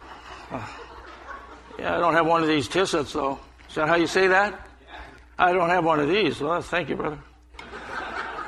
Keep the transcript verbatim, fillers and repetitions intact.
Oh. Yeah, I don't have one of these tissets, though. Is that how you say that? I don't have one of these. Well, thank you, brother.